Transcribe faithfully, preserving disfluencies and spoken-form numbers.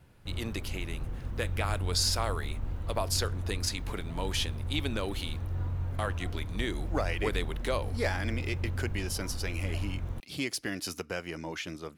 indicating that God was sorry about certain things he put in motion, even though he arguably knew right. where it, they would go. Yeah, and I mean, it, it could be the sense of saying, hey, he he experiences the bevy emotions of